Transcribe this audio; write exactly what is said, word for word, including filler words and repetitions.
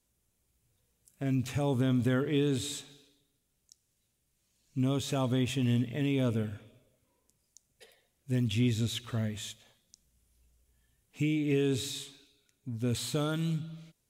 and tell them there is no salvation in any other than Jesus Christ. He is the Son